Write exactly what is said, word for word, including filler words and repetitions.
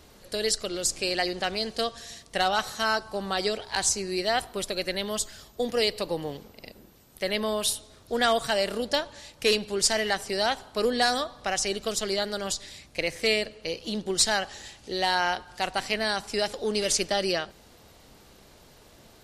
sectores con los que el Ayuntamiento trabaja con mayor asiduidad, puesto que tenemos un proyecto común. Eh, tenemos una hoja de ruta que impulsar en la ciudad, por un lado, para seguir consolidándonos, crecer, eh, impulsar la Cartagena ciudad universitaria